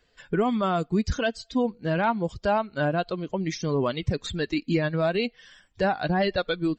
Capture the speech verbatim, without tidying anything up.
რომ გვითხრათ თუ რა მოხდა, რატომ იყო მნიშვნელოვანი თექვსმეტი იანვარი და რა ეტაპები